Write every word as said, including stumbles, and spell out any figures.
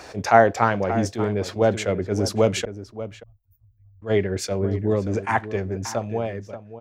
entire time while he's doing this web show, because this web show is greater, so his world is active in some way. But